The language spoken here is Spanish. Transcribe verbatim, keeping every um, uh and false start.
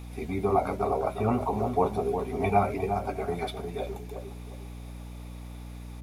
recibido la catalogación como puerto de primera y de categoría especial.